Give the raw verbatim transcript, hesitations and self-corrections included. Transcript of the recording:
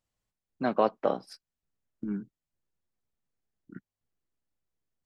なんかあった？うん。